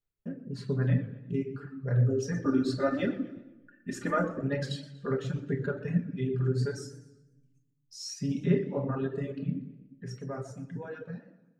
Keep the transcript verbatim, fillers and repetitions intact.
इसको मैंने एक वेरिएबल से प्रोड्यूस करा दिया। इसके बाद नेक्स्ट प्रोडक्शन पिक करते हैं, ए प्रोड्यूसेस सी ए, और मान लेते हैं कि इसके बाद सी टू आ जाता है।